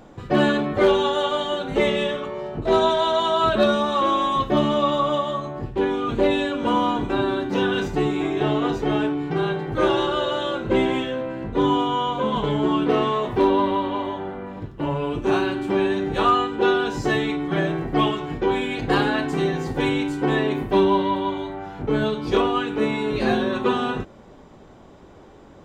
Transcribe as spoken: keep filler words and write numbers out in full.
and crown him Lord of all. To him all majesty ascribe, and crown him Lord of all. Oh, that with yonder sacred throne we at his feet may fall, we'll join the ever